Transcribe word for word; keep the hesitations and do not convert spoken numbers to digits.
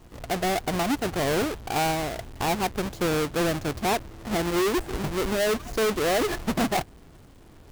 about a month ago, uh, I happened to go into tap Henry's marriage surgery.